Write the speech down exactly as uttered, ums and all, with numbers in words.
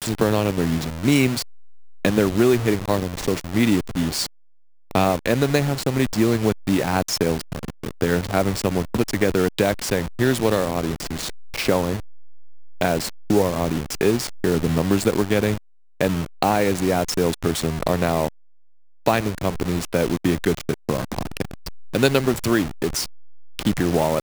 burn on, and they're using memes, and they're really hitting hard on the social media piece. Um, and then they have somebody dealing with the ad sales. They're having someone put together a deck saying, here's what our audience is showing as who our audience is, here are the numbers that we're getting, and I, as the ad salesperson, are now finding companies that would be a good fit for our podcast. And then number three, it's keep your wallet